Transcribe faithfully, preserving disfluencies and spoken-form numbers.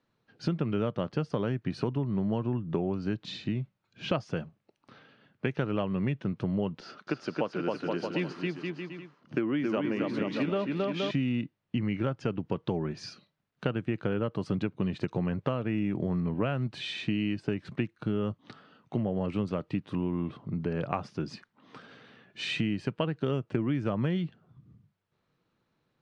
Suntem de data aceasta la episodul numărul douăzeci și șase, pe care l-am numit într-un mod cât se poate de sugestiv, Theresa May și imigrația după Tories. Ca de fiecare dată o să încep cu niște comentarii, un rant și să explic cum am ajuns la titlul de astăzi. Și se pare că Theresa May